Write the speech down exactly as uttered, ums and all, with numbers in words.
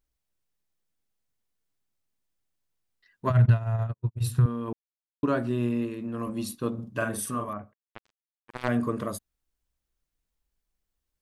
Guarda, ho visto una che non ho visto da nessuna parte, in contrasto.